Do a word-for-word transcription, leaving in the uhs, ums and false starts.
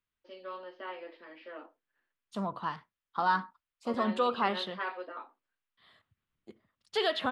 心中的下一个城市了。这么快？好吧，先从周开始。猜不到。这个城